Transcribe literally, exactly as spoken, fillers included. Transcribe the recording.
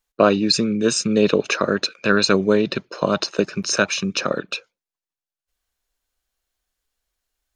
By using this natal chart, there is a way to plot the conception chart.